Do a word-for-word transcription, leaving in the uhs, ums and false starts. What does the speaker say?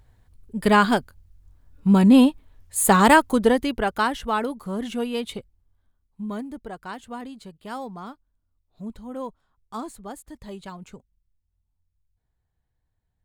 ગ્રાહક, "મને સારા કુદરતી પ્રકાશવાળું ઘર જોઈએ છે. મંદ પ્રકાશવાળી જગ્યાઓમાં હું થોડો અસ્વસ્થ થઈ જાઉં છું."